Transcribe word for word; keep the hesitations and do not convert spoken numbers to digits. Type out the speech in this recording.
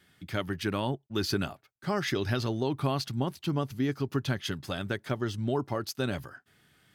Coverage at all? Listen up. CarShield has a low-cost month-to-month vehicle protection plan that covers more parts than ever.